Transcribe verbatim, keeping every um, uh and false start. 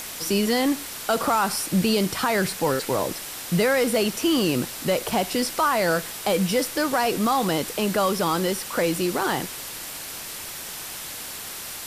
season across the entire sports world. There is a team that catches fire at just the right moment and goes on this crazy run.